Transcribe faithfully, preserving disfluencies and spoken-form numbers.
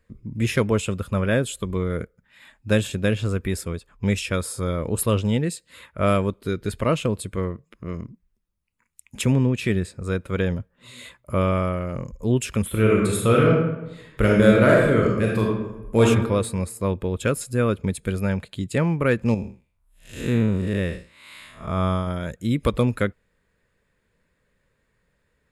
еще больше вдохновляют, чтобы дальше и дальше записывать. Мы сейчас усложнились. Вот ты спрашивал, типа, чему научились за это время? Лучше конструировать историю. Прям биографию. Это очень классно у нас стало получаться делать. Мы теперь знаем, какие темы брать. Ну, и потом как